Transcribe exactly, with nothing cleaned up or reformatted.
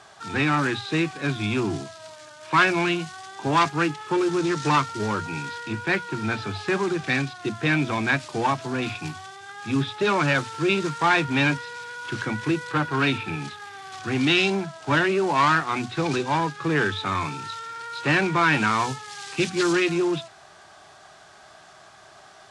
They are as safe as you. Finally, cooperate fully with your block wardens. Effectiveness of civil defense depends on that cooperation. You still have three to five minutes to complete preparations. Remain where you are until the all clear sounds. Stand by now. Keep your radios